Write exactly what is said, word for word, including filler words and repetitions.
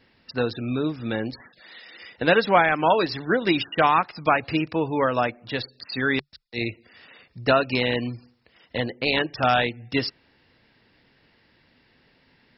those movements. And that is why I'm always really shocked by people who are like just seriously dug in and anti-dis